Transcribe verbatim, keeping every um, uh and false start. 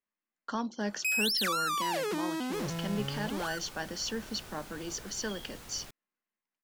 Complex proto-organic molecules can be catalyzed by the surface properties of silicates.